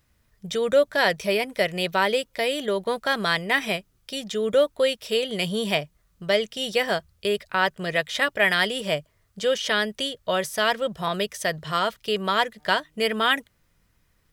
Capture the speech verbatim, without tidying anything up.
judo का अध्ययन करने वाले कई लोगों का मानना है कि जूडो कोई खेल नहीं है, बल्कि यह एक आत्मरक्षा प्रणाली है जो शांति और सार्वभौमिक सद्भाव के मार्ग का निर्माण